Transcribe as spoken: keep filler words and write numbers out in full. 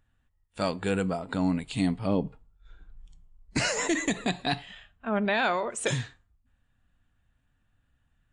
felt good about going to Camp Hope. Oh, no. So